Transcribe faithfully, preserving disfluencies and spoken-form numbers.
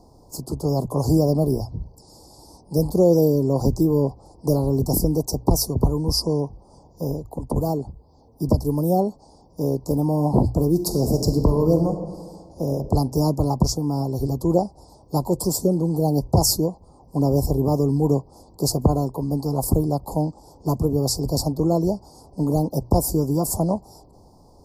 Instituto de Arqueología de Mérida. Dentro de los objetivos de la rehabilitación de este espacio para un uso eh, cultural y patrimonial, eh, tenemos previsto desde este equipo de gobierno eh, plantear para la próxima legislatura la construcción de un gran espacio, una vez derribado el muro que separa el convento de las Freilas con la propia Basílica de Santa Eulalia, un gran espacio diáfano